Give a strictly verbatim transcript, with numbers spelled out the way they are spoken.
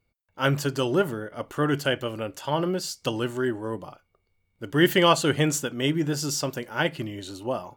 I'm to deliver a prototype of an autonomous delivery robot. The briefing also hints that maybe this is something I can use as well.